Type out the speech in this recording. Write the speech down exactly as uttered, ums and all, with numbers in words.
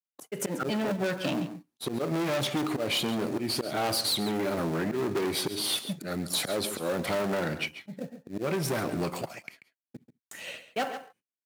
it's an okay. inner working. So let me ask you a question that Lisa asks me on a regular basis and has for our entire marriage. What does that look like? Yep.